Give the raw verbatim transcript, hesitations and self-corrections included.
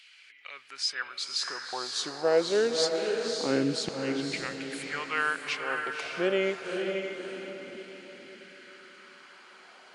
of the San Francisco Board of Supervisors. I am Supervisor Jackie Fielder, Chair of the Committee.